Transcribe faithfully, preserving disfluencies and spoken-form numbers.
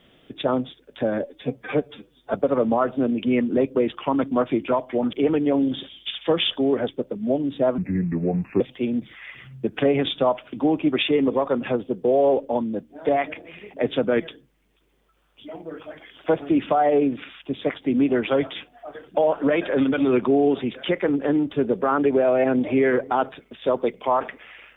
the chance to, to put a bit of a margin in the game. Likewise, Cormac Murphy dropped one. Eamon Young's first score has put them one seventeen to one fifteen. The play has stopped. The goalkeeper Shane McLaughlin has the ball on the deck. It's about fifty-five to sixty metres out, oh, right in the middle of the goals. He's kicking into the Brandywell end here at Celtic Park.